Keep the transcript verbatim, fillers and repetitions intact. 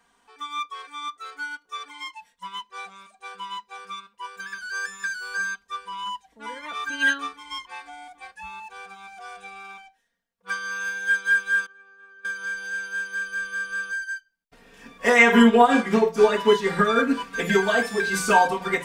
Order up, Pino. Hey everyone, we hope you liked what you heard. If you liked what you saw, don't forget to